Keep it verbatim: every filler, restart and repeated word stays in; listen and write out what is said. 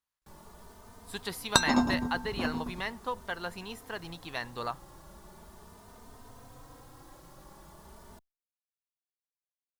Successivamente aderì al movimento per la sinistra di Nichi Vendola.